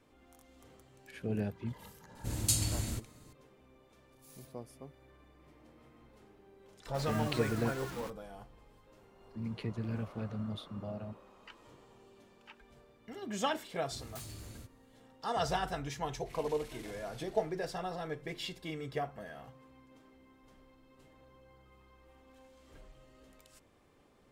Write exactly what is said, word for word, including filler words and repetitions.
Şöyle yapayım. Nasıl alsam? Kazanmamıza ihtimal yok bu arada ya. Senin kedilere faydan olsun bari. Hı, güzel fikir aslında. Ama zaten düşman çok kalabalık geliyor ya. Cekon bir de sana zahmet backshit gaming yapma ya.